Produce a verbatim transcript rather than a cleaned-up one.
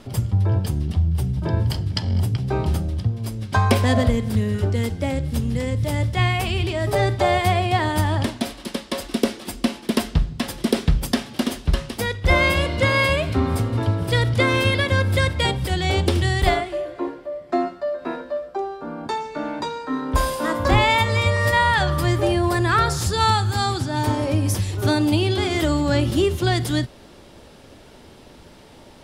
He flirts with